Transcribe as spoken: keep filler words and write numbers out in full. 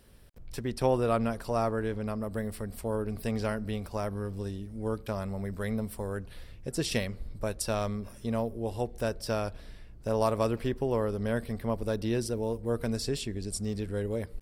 to be told that I'm not collaborative and I'm not bringing forward and things aren't being collaboratively worked on when we bring them forward, it's a shame. But, um, you know, we'll hope that uh, that a lot of other people or the mayor can come up with ideas that will work on this issue because it's needed right away.